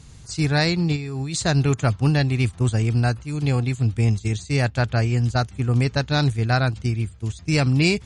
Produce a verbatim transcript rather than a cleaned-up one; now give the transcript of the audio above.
Tsiray ny isan'ireo trabonina ny rivo-doza eminaty io ny eo anivon'ny B N G R C hatratra eninjato kilometatra ny velaran'ity rivo-doza ity amin'ny